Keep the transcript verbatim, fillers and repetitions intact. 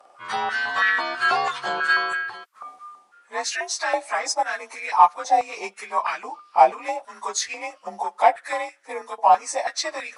Restaurant style fries बनाने के लिए आपको चाहिए एक किलो आलू। आलू लें, उनको छीलें, उनको कट करें, फिर उनको पानी से अच्छे तरीके